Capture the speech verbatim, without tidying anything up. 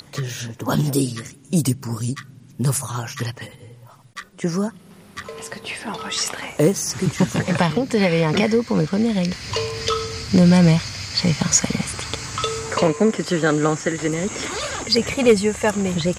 que je dois me dire idée pourrie, naufrage de la peur. Tu vois ? Est-ce que tu veux enregistrer ? Est-ce que tu veux ? Par contre, j'avais un cadeau pour mes premières règles. De ma mère. J'avais fait un saut élastique. Tu te rends compte que tu viens de lancer le générique ? J'écris les yeux fermés. J'écris